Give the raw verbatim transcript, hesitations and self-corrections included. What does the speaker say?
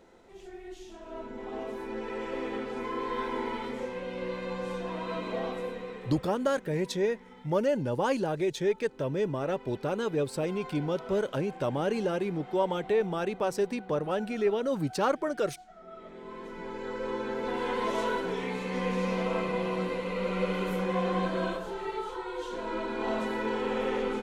દુકાનદાર કહે છે, મને નવાઈ લાગે છે કે તમે મારા પોતાના વ્યવસાયની કિંમત પર અહીં તમારી લારી મૂકવા માટે મારી પાસેથી પરવાનગી લેવાનો વિચાર પણ કરશો.